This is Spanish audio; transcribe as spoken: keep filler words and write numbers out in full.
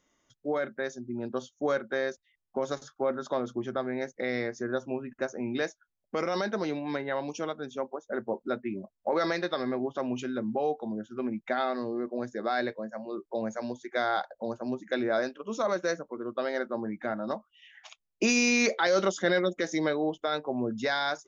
fuertes, sentimientos fuertes, cosas fuertes cuando escucho también es, eh, ciertas músicas en inglés, pero realmente me, me llama mucho la atención pues el pop latino. Obviamente también me gusta mucho el dembow, como yo soy dominicano, vivo con este baile, con esa, con esa música, con esa musicalidad dentro. Tú sabes de eso porque tú también eres dominicana, ¿no? Y hay otros géneros que sí me gustan, como el jazz,